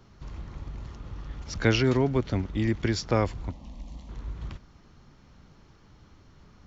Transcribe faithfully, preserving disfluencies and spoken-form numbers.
скажи роботом или приставку